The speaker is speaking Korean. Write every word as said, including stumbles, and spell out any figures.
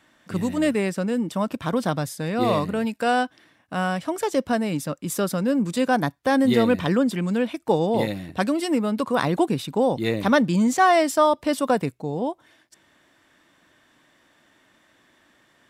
그 예. 부분에 대해서는 정확히 바로 잡았어요. 예. 그러니까 아, 형사재판에 있어, 있어서는 무죄가 낮다는 예. 점을 반론 질문을 했고 예. 박용진 의원도 그걸 알고 계시고 예. 다만 민사에서 패소가 됐고